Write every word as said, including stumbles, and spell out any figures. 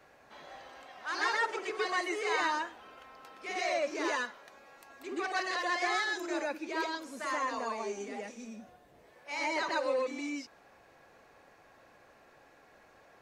Alafu tukimalizia, je, pia niko na dada yangu na rafiki yangu sana wa area hii. Eta womi